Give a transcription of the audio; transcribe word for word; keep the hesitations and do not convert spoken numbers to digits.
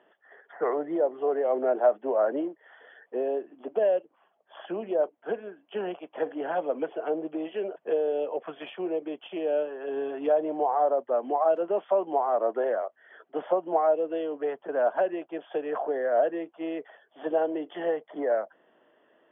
سعودی ئەم زۆری ئەونال هەفتووانین لەبەر سووریا پر جهێکی تەبلیغاوە مثل ئەم دەبێژن ئۆپۆزیسیۆنە بێ چییە یانی معارەدە معارەدە سەد معارەدەیە دە سەد معارەدەیە و بێترە هەرێکی سەرێ خۆیە هەرێکی زلامێ جهێکیە